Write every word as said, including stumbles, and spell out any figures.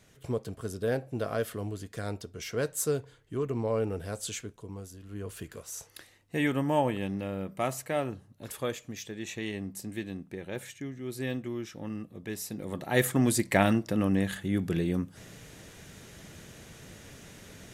mit dem Präsidenten der Eifler Musikanten beschwätze. Jode Morgen und herzlich willkommen, Silvio Figgers. Ja, Jode Morgen, äh, Pascal. Es freut mich, dass ich hier in den B R F-Studio sehen durch und ein bisschen über die Eifler Musikanten und ihr Jubiläum